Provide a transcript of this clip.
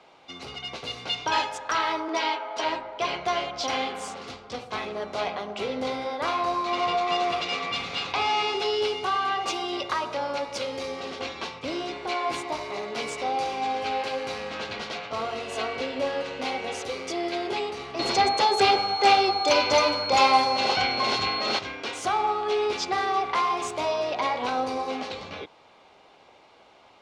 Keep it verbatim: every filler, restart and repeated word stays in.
But I never get the chance to find the boy I'm dreaming of. Any party I go to, people stop and stare. Boys only look, never speak to me. It's just as if they didn't dare. So each night I stay at home.